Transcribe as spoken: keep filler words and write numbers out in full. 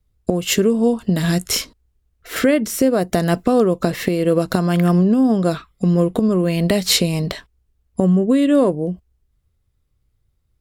okiriho na hati. Fred Sebatta na Paulo Kafeero bakamanywa munonga omu rukumi rwenda kyenda. Omu bwire obu